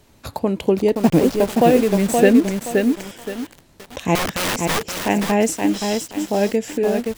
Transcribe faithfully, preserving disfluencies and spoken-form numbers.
kontrolliert und welche Folge wir sind. sind. dreiunddreißig, dreiunddreißig Folge für